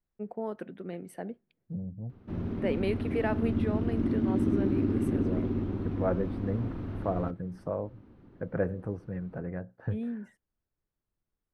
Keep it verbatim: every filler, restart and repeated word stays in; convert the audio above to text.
um com o outro do meme, sabe? Uhum. Daí meio que virava um idioma entre os nossos amigos, assim, a zoeira. Tipo, a gente nem fala, a gente só representa os memes, tá ligado? Isso.